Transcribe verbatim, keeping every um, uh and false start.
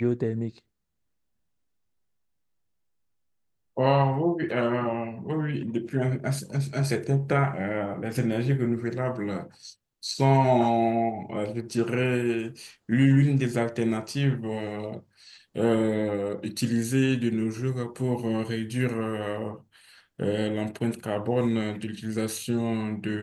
géothermique. Oh, oui, oui, euh, oui, oui, depuis un, un- un- un certain temps, euh, les énergies renouvelables sont, euh, je dirais, l'une des alternatives euh, euh, utilisées de nos jours pour euh, réduire euh, euh, l'empreinte carbone de l'utilisation